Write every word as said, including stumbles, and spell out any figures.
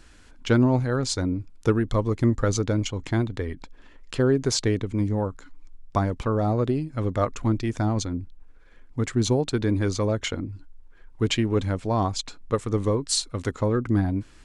General Harrison, the Republican presidential candidate, carried the state of New York by a plurality of about twenty thousand, which resulted in his election, which he would have lost but for the votes of the colored men